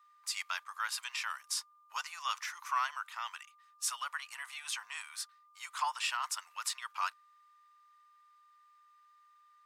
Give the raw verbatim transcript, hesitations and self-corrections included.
To you by Progressive Insurance. Whether you love true crime or comedy, celebrity interviews or news, you call the shots on what's in your pod.